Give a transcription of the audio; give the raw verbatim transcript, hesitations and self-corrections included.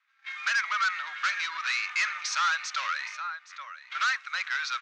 Men and women who bring you the Inside Story. Inside Story. Tonight, the makers of